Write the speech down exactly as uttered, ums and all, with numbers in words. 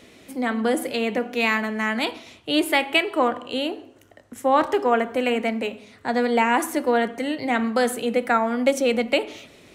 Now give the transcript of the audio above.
Numbers ഏതൊക്കെയാണെന്നാണ്. ഈ second കോ ഈ fourth കോളത്തിൽ എഴുതണ്ടേ. അത് ലാസ്റ്റ് കോളത്തിൽ നമ്പേഴ്സ് ഇത് കൗണ്ട് ചെയ്തിട്ട്